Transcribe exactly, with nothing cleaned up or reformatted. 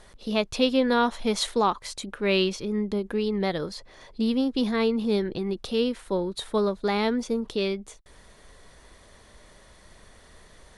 He had taken off his flocks to graze in the green meadows, leaving behind him in the cave folds full of lambs and kids.